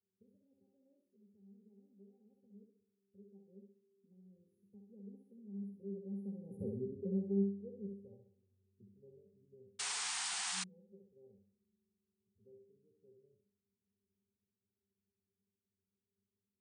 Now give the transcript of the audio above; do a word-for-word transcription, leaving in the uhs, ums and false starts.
Vou começar conosco no canal, já vai embora, né, também, por favor. Mas está aqui a Lúcia, da nossa igreja, Graça na nossa vida. Como eu vou começar esse momento de mensagem, não é contrário. Vai ser depois, né?